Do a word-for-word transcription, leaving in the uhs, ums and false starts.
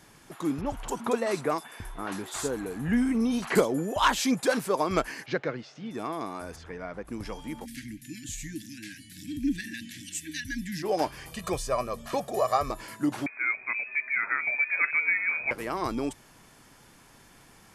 Que notre collègue, hein, hein, le seul, l'unique Washington Forum, Jacques Aristide, hein, serait là avec nous aujourd'hui pour faire le point sur la grande nouvelle, la grosse nouvelle même du jour, qui concerne Boko Haram, le groupe rien, non.